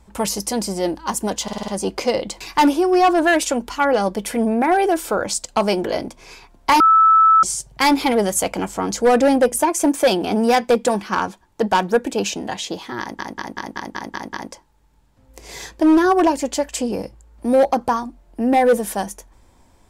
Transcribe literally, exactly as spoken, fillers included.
Protestantism as much as he could. And here we have a very strong parallel between Mary the First of England and, and Henry the Second of France, who are doing the exact same thing, and yet they don't have the bad reputation that she had. But now I would like to talk to you more about Mary the First